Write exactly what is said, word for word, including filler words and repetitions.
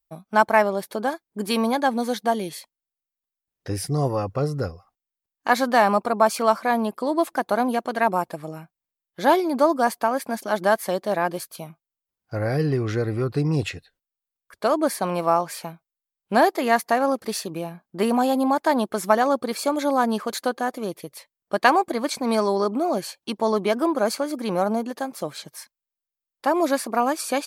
Направилась туда, где меня давно заждались. «Ты снова опоздала?» Ожидаемо пробасил охранник клуба, в котором я подрабатывала. Жаль, недолго осталось наслаждаться этой радостью. «Ралли уже рвет и мечет». Кто бы сомневался. Но это я оставила при себе. Да и моя немота не позволяла при всем желании хоть что-то ответить. Потому привычно мило улыбнулась и полубегом бросилась в гримерную для танцовщиц. Там уже собралась вся